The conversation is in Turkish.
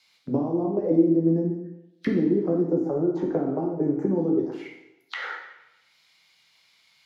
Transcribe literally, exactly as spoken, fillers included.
bağlanma eğiliminin bir nevi haritasını çıkarman mümkün olabilir.